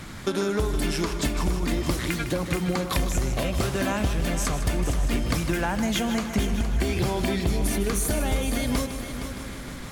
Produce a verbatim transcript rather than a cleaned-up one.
De l'eau toujours qui coule et des rides un peu moins creusées. On veut de la jeunesse en poudre et puis de la neige en été. Des grands buildings sous le soleil, des mots